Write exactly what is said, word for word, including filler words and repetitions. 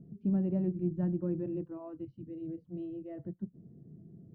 tutti i materiali utilizzati poi per le protesi, per i pacemaker, per tutti